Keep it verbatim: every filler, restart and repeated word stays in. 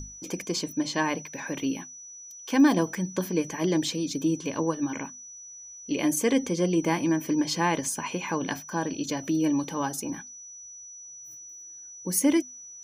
لتكتشف مشاعرك بحرية، كما لو كنت طفل يتعلم شيء جديد لأول مرة، لأن سر التجلي دائما في المشاعر الصحيحة والأفكار الإيجابية المتوازنة. وسر